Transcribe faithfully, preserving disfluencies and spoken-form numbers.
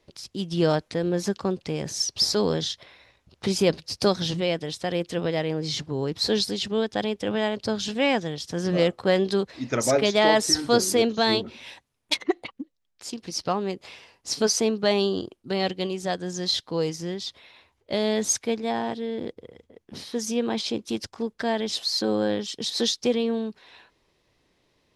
idiota, mas acontece. Pessoas, por exemplo, de Torres Vedras estarem a trabalhar em Lisboa e pessoas de Lisboa estarem a trabalhar em Torres Vedras, estás a ver? Claro. Quando, E se trabalhos de call calhar, se center, ainda fossem por bem, cima. sim, principalmente, se fossem bem, bem organizadas as coisas, eh, se calhar eh, fazia mais sentido colocar as pessoas, as pessoas terem um,